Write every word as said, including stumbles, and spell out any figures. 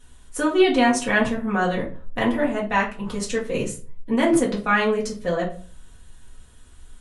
Sylvia danced around her mother, bent her head back and kissed her face, and then said defyingly to Philip,